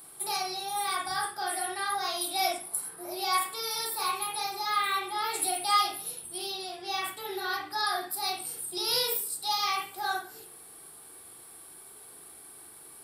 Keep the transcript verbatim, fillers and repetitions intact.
I'm telling you about coronavirus. We have to use sanitizer and wash Dettol. We, we have to not go outside. Please stay at home.